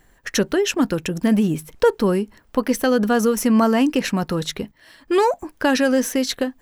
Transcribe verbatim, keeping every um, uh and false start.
що той шматочок над'їсть, то той, поки стало два зовсім маленьких шматочки. «Ну, – каже лисичка,